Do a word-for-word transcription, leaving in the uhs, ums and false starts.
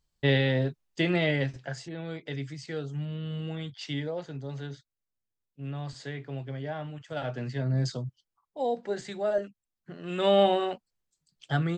Eh, tiene así muy- edificios muy chidos, entonces no sé, como que me llama mucho la atención eso. O pues igual, no.